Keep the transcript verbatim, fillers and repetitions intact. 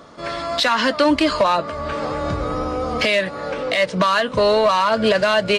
चाहतों के ख्वाब, फिर एतबार को आग लगा दे।